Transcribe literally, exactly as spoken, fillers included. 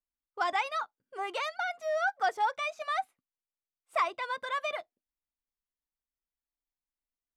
話題の無限まんじゅうをご紹介します。埼玉トラベル。